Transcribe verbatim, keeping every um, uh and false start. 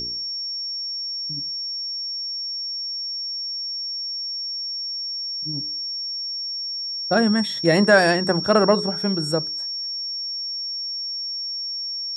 مم. مم. طيب ماشي، يعني انت يعني انت مقرر برضه تروح فين بالظبط؟